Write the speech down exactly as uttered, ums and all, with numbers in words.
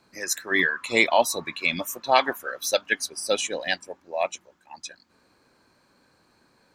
In his career, Kay also became a photographer of subjects with socio-anthropological content.